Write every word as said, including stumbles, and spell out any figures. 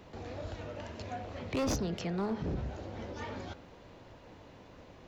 песни кино